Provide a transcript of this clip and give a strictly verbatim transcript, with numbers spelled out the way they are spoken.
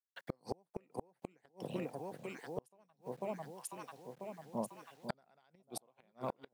هو في كل هو في كل حته هو في كل هو في كل هو طبعا هو طبعا هو طبعا هو طبعا هو طبعا انا انا عنيد بصراحه، يعني انا هقول لك